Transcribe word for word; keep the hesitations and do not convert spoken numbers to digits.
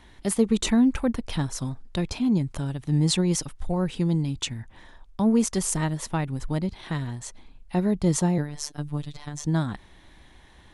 As they returned toward the castle, D'Artagnan thought of the miseries of poor human nature, always dissatisfied with what it has, ever desirous of what it has not.